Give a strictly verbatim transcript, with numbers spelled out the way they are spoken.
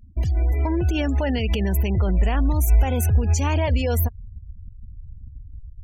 Un tiempo en el que nos encontramos para escuchar a Dios